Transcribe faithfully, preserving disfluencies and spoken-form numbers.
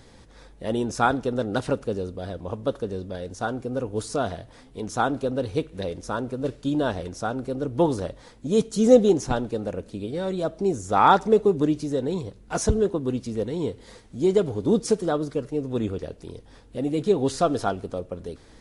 यानी इंसान के अंदर नफरत का जज्बा है, मोहब्बत का जज्बा है, इंसान के अंदर गुस्सा है, इंसान के अंदर हिक्द है, इंसान के अंदर कीना है, इंसान के अंदर बुग़्ज़ है, ये चीज़ें भी इंसान के अंदर रखी गई हैं। और ये अपनी ज़ात में कोई बुरी चीज़ें नहीं हैं, असल में कोई बुरी चीज़ें नहीं हैं, ये जब हुदूद से तजावुज़ करती हैं तो बुरी हो जाती हैं। यानी देखिए गुस्सा मिसाल के तौर पर देख